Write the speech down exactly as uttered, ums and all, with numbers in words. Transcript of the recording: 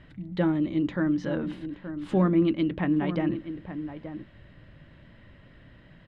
done in terms of in terms forming of an independent forming identity. An independent identity.